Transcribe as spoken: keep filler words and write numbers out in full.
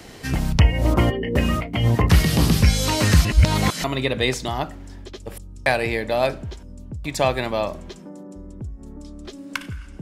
I'm gonna get a base knock. The f out of here, dog. What you talking about?